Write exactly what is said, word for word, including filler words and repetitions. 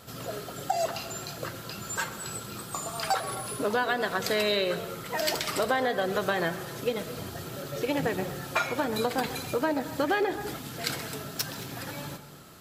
Baba ka na kasi. Baba na doon, baba na. Sige na. Sige na, bebe. Baba na, baba. Baba na, baba na.